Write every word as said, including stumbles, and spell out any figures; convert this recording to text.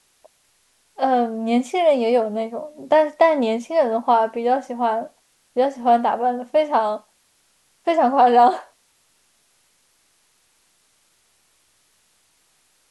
嗯，年轻人也有那种，但是但年轻人的话比较喜欢比较喜欢打扮的非常非常夸张。